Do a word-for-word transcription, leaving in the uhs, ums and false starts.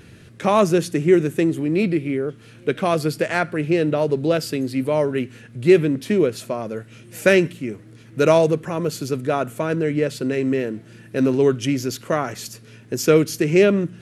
Cause us to hear the things we need to hear, to cause us to apprehend all the blessings You've already given to us, Father. Thank You that all the promises of God find their yes and amen in the Lord Jesus Christ. And so it's to Him